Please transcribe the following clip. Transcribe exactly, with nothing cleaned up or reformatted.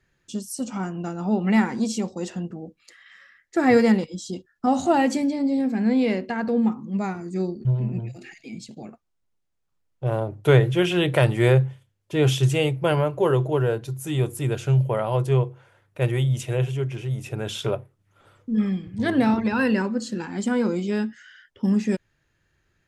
是四川的，然后我们俩一起回成都，这还有点联系。然后后来渐渐渐渐，反正也大家都忙吧，就嗯没嗯有太联系过了。嗯，对，就是感觉这个时间慢慢过着过着，就自己有自己的生活，然后就感觉以前的事就只是以前的事了。嗯，那嗯聊聊也聊不起来，像有一些。